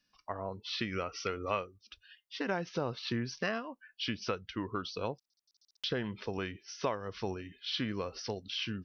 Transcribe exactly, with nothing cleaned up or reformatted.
Aren't Sheila so loved? Should I sell shoes now? She said to herself. Shamefully, sorrowfully, Sheila sold shoes.